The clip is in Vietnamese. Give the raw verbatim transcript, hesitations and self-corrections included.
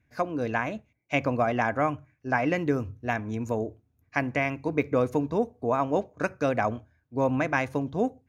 không người lái, hay còn gọi là Ron, lại lên đường làm nhiệm vụ. Hành trang của biệt đội phun thuốc của ông Út rất cơ động, gồm máy bay phun thuốc,